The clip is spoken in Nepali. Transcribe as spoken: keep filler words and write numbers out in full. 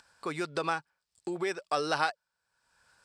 को युद्धमा उबेद अल्लाह